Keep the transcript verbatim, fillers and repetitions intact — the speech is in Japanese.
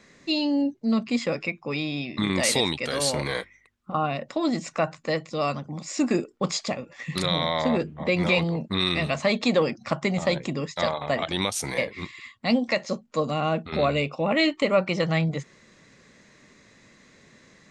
近の機種は結構いいみうん、たいでそうみたいすけど、ですよね。はい。当時使ってたやつは、なんかもうすぐ落ちちゃう。もうすあぐあ、電なるほど。源、なんかうん。再起動、勝手に再はい。起動しちゃったああ、ありりとかして、ますね。なんかちょっとな、うん。壊れ、壊れてるわけじゃないんです